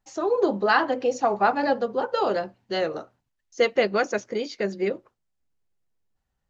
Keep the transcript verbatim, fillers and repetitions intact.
versão dublada, quem salvava era a dubladora dela. Você pegou essas críticas, viu?